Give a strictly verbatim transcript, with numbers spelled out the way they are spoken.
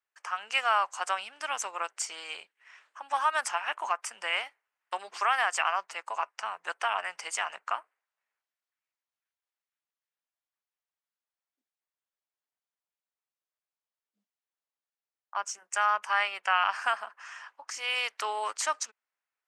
그 단계가 과정이 힘들어서 그렇지. 한번 하면 잘 할 것 같은데. 너무 불안해하지 않아도 될 것 같아. 몇 달 안엔 되지 않을까? 아, 진짜 다행이다. 혹시 또 취업 준비